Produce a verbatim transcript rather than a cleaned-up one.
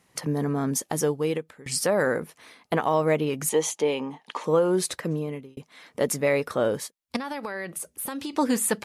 to minimums as a way to preserve an already existing closed community that's very close. In other words, some people who support